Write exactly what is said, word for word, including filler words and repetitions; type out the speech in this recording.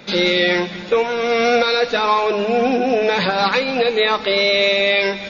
ثم لترونها عين اليقين